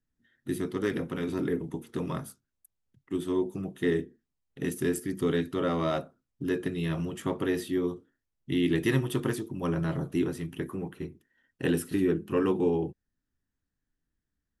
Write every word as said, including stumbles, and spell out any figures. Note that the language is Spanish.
Ese autor debería ponerlos a leer un poquito más. Incluso como que este escritor Héctor Abad le tenía mucho aprecio y le tiene mucho aprecio como a la narrativa, siempre como que él escribió el prólogo